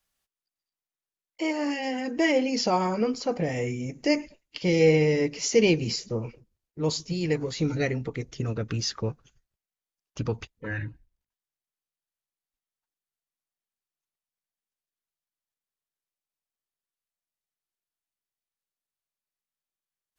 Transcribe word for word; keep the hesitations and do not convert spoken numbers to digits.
Eh, beh, Elisa, non saprei. Te che, che serie hai visto? Lo stile così magari un pochettino capisco. Tipo più... eh.